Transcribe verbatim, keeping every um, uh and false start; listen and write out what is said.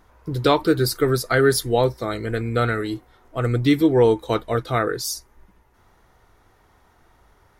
The Doctor discovers Iris Wildthyme in a nunnery on a medieval world called Artaris.